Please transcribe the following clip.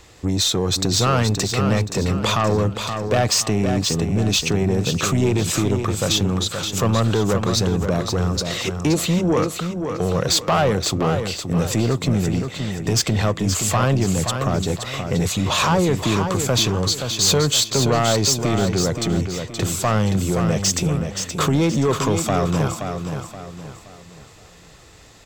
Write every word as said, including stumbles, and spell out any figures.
resource designed to connect and empower backstage and administrative and creative theater professionals from underrepresented backgrounds. If you work or aspire to work in the theater community, this can help you find your next project. And if you hire theater professionals, search the Rise Theater Directory to find your next team. Create your profile now.